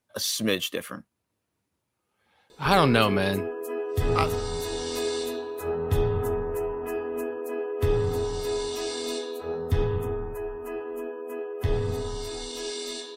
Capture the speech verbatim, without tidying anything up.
a smidge different. I don't know, man. I,